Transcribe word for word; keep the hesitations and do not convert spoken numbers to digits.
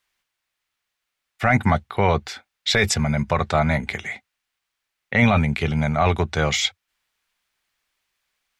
Frank McCourt, Seitsemännen portaan enkeli. Englanninkielinen alkuteos.